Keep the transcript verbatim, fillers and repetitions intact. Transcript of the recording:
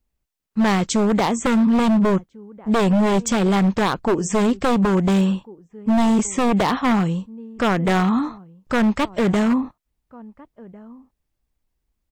Mà chú đã dâng lên bột, để người trải làm tọa cụ dưới cây bồ đề. Ni sư đã hỏi, cỏ đó, con cắt ở đâu?